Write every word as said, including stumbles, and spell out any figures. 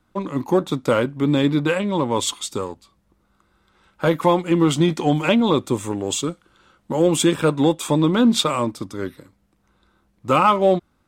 een korte tijd beneden de engelen was gesteld. Hij kwam immers niet om engelen te verlossen, maar om zich het lot van de mensen aan te trekken. Daarom